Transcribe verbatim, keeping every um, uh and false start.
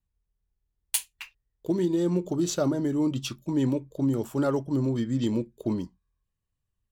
kumi n'emu kubisaamu emirundi kikumi mu kkumi ofuna lukumi mu bibiri mu kkumi.